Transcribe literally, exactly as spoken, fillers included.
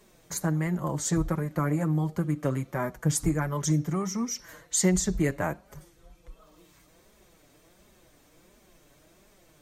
constantment al seu territori amb molta vitalitat, castigant els intrusos sense pietat.